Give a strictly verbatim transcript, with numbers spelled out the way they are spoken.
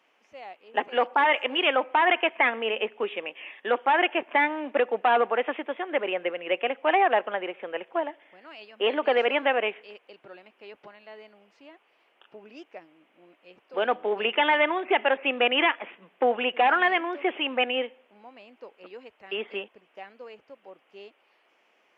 O sea, La, los padres, mire, los padres que están, mire, escúcheme, los padres que están preocupados por esa situación deberían de venir aquí a la escuela y hablar con la dirección de la escuela. Bueno, ellos es lo que deberían de haber hecho. El, el problema es que ellos ponen la denuncia, publican esto. Bueno, publican la denuncia, pero sin venir a, publicaron la denuncia sin venir. Un momento, ellos están sí, sí. explicando esto porque